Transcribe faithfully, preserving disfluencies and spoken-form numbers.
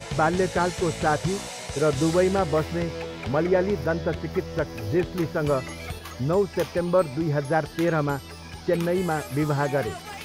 बाल्यकालको साथी र दुबईमा बस्ने मलयाली दन्त चिकित्सक जेस्लीसँग नौ सेप्टेम्बर दुई हजार तेह्रमा चेन्नईमा विवाह गरे।